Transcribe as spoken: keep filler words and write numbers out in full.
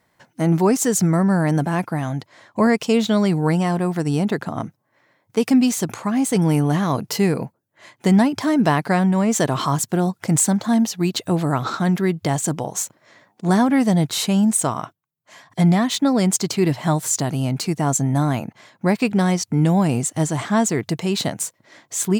and voices murmur in the background or occasionally ring out over the intercom. They can be surprisingly loud, too. The nighttime background noise at a hospital can sometimes reach over one hundred decibels, louder than a chainsaw. A National Institute of Health study in two thousand nine recognized noise as a hazard to patients. Sleep